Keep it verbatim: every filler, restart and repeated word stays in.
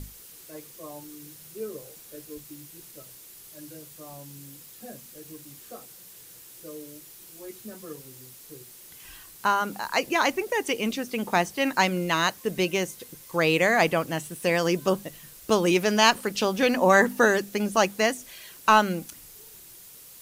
Like from zero, that will be distance, and then from ten, that will be trust. So which number will you choose? Um, I, yeah, I think that's an interesting question. I'm not the biggest grader. I don't necessarily be- believe in that for children or for things like this. Um,